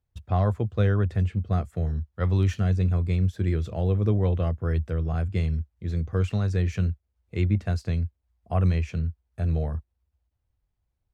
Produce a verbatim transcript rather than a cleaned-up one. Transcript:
Powerful player retention platform, revolutionizing how game studios all over the world operate their live game using personalization, A B testing, automation, and more.